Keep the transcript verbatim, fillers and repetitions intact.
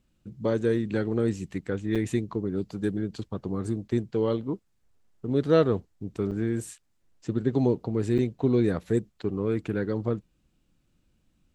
vaya y le haga una visitica así de cinco minutos, diez minutos para tomarse un tinto o algo. Es muy raro. Entonces, se pierde como, como ese vínculo de afecto, ¿no? De que le hagan falta